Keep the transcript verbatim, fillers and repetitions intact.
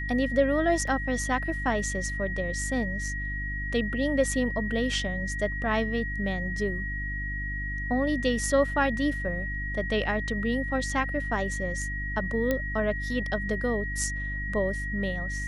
And if the rulers offer sacrifices for their sins, they bring the same oblations that private men do. Only they so far differ that they are to bring for sacrifices a bull or a kid of the goats, both males.